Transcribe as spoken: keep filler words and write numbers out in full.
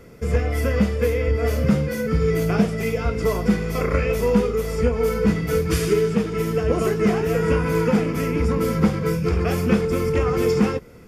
Sätze wählen als die Antwort Revolution. Wir sind die Leiber der sanften Wesen. Es bleibt uns gar nicht